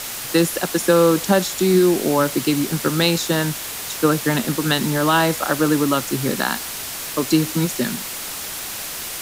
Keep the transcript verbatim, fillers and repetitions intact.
this episode touched you or if it gave you information you feel like you're going to implement in your life. I really would love to hear that. Hope to hear from you soon.